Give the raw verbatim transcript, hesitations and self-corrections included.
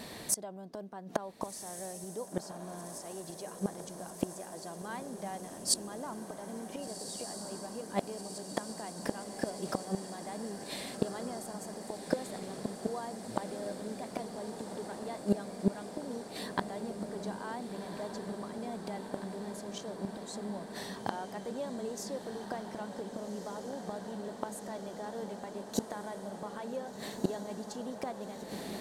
Sedang menonton Pantau Kos Sara Hidup bersama saya Jijik Ahmad dan juga Fizia Azaman. Dan semalam Perdana Menteri Datuk Seri Anwar Ibrahim ada membentangkan kerangka ekonomi madani, yang mana salah satu fokus adalah tumpuan pada meningkatkan kualiti hidup rakyat yang merangkumi antaranya pekerjaan dengan gaji bermakna dan perlindungan sosial untuk semua. Uh, katanya Malaysia perlukan kerangka ekonomi baru bagi melepaskan negara daripada kitaran berbahaya yang dicirikan dengan